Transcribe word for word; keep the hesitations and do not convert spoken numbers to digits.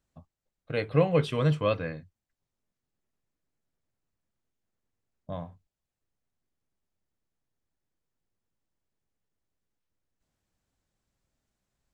그래, 그런 걸 지원해 줘야 돼. 어.